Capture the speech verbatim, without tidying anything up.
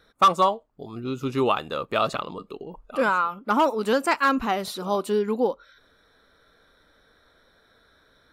放松，我们就是出去玩的，不要想那么多。对啊，然后我觉得在安排的时候，就是如果